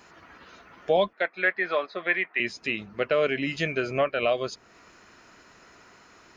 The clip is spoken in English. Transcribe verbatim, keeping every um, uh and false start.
Pork cutlet is also very tasty, but our religion does not allow us.